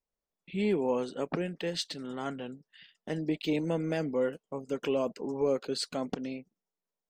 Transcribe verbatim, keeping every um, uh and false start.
He was apprenticed in London and became a member of the Cloth Workers' Company.